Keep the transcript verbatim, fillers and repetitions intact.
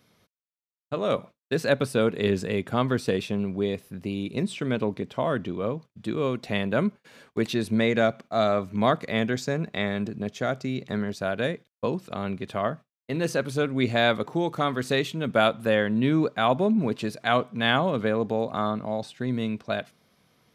Hello. This episode is a conversation with the instrumental guitar duo, Duo Tandem, which is made up of Mark Anderson and Nachati Emirzadeh, both on guitar. In this episode, we have a cool conversation about their new album, which is out now, available on all streaming platforms.